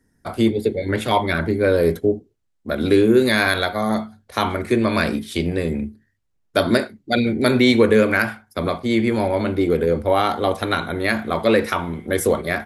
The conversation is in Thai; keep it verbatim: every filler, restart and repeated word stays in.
อ่ะพี่รู้สึกว่าไม่ชอบงานพี่ก็เลยทุบเหมือนรื้องานแล้วก็ทำมันขึ้นมาใหม่อีกชิ้นหนึ่งแต่ไม่มันมันดีกว่าเดิมนะสำหรับพี่พี่มองว่ามันดีกว่าเดิมเพราะว่าเราถนัดอันเนี้ยเราก็เลยทำในส่วนเนี้ย